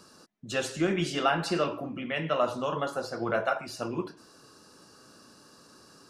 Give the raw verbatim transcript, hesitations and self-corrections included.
Gestió i vigilància del compliment de les normes de seguretat i salut